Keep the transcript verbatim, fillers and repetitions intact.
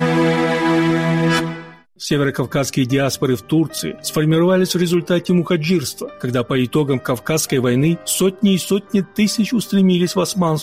Северокавказские диаспоры в Турции сформировались в результате мухаджирства, когда по итогам Кавказской войны сотни и сотни тысяч устремились в Османскую